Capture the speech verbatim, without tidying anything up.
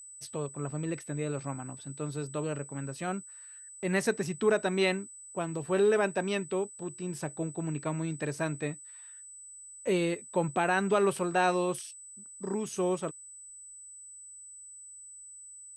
todo, con la familia extendida de los Romanovs. Entonces, doble recomendación. En esa tesitura también, cuando fue el levantamiento, Putin sacó un comunicado muy interesante eh, comparando a los soldados rusos, a